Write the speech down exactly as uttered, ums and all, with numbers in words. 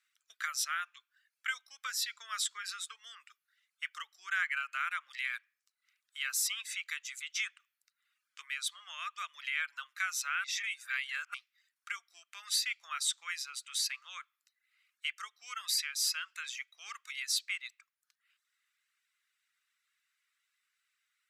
O casado preocupa-se com as coisas do mundo e procura agradar a mulher, e assim fica dividido. Do mesmo modo, a mulher não casada e velha preocupam-se com as coisas do Senhor e procuram ser santas de corpo e espírito.